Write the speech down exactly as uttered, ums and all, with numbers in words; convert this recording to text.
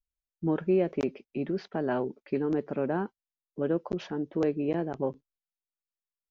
Murgiatik hiruzpalau kilometrora Oroko santuegia dago.